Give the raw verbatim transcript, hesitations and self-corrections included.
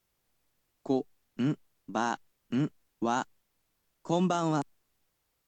こんばんは。こんばんは。